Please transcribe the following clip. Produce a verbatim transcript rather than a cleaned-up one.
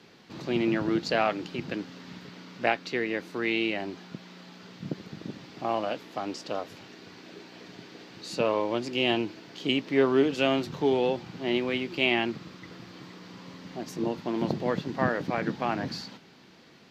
cleaning your roots out and keeping bacteria free and all that fun stuff. So once again, keep your root zones cool any way you can. That's the most, one of the most important part of hydroponics.